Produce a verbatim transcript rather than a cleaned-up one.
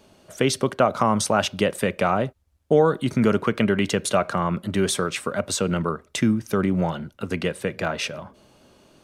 facebook.com slash getfitguy, or you can go to quick and dirty tips dot com and do a search for episode number two thirty-one of the Get Fit Guy Show.